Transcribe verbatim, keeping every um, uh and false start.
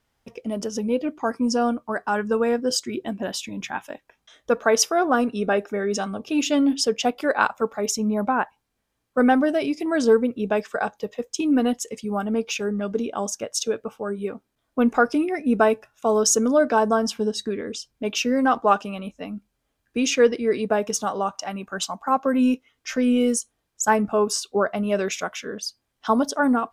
in a designated parking zone or out of the way of the street and pedestrian traffic. The price for a Lime e-bike varies on location, so check your app for pricing nearby. Remember that you can reserve an e-bike for up to fifteen minutes if you want to make sure nobody else gets to it before you. When parking your e-bike, follow similar guidelines for the scooters. Make sure you're not blocking anything. Be sure that your e-bike is not locked to any personal property, trees, signposts, or any other structures. Helmets are not